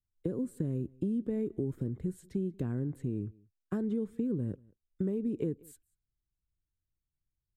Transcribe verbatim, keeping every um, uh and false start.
It'll say eBay Authenticity Guarantee, and you'll feel it. Maybe it's